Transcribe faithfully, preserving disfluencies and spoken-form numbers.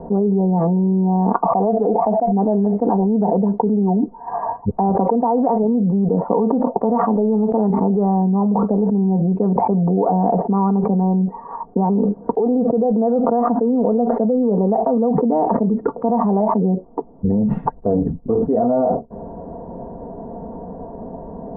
شويه يعني خلاص بقيت حاسه بملل نفس الاغاني بعيدها كل يوم. آه فكنت عايزه اغاني جديده، فقلت تقترح عليا مثلا حاجه نوع مختلف من المزيكا بتحبه آه اسمعه انا كمان. يعني قولي كده دماغك رايحه فين واقول لك شبهي ولا لا، ولو كده اخليك تقترح عليا حاجات. ماشي طيب بصي انا